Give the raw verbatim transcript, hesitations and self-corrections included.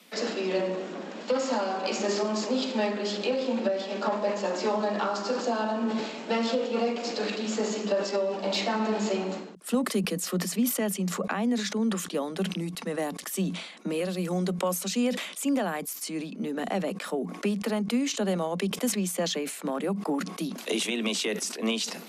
zu führen. Deshalb ist es uns nicht möglich, irgendwelche Kompensationen auszuzahlen, welche direkt durch diese Situation entstanden sind. Die Flugtickets von der Swissair sind von einer Stunde auf die andere nichts mehr wert gewesen. Mehrere hundert Passagiere sind allein in Zürich nicht mehr weggekommen. Bitter enttäuscht an dem Abend der Swissair-Chef Mario Curti. Ich will mich jetzt nicht